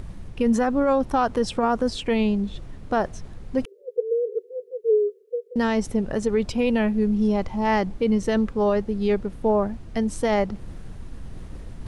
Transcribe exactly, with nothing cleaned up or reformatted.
Genzaburo thought this rather strange, but looking recognized him as a retainer whom he had had in his employ the year before, and said,